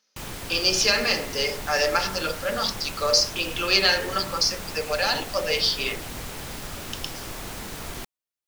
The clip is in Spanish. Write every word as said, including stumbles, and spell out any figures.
Inicialmente, además de los pronósticos, incluían algunos consejos de moral o de higiene.